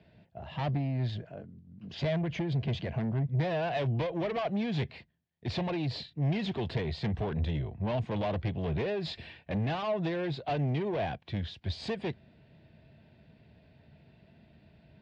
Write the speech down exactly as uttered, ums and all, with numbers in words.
uh, hobbies, uh, sandwiches in case you get hungry. Yeah, but what about music? Is somebody's musical taste important to you? Well, for a lot of people it is. And now there's a new app to specific